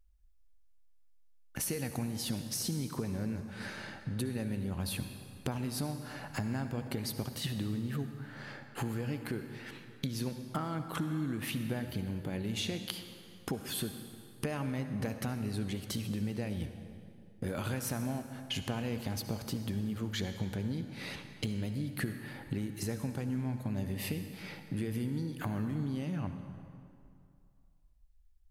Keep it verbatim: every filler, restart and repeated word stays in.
C'est la condition sine qua non de l'amélioration. Parlez-en à n'importe quel sportif de haut niveau. Vous verrez qu'ils ont inclus le feedback et non pas l'échec pour se permettre d'atteindre les objectifs de médaille. Euh, récemment, je parlais avec un sportif de haut niveau que j'ai accompagné et il m'a dit que les accompagnements qu'on avait faits lui avaient mis en lumière